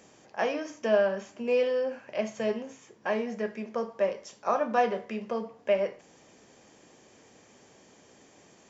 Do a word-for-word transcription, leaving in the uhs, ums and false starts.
I use the snail essence. I use the pimple patch. I want to buy the pimple patch